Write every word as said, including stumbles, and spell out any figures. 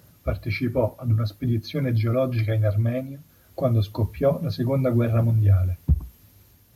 Partecipò ad una spedizione geologica in Armenia quando scoppiò la seconda guerra mondiale.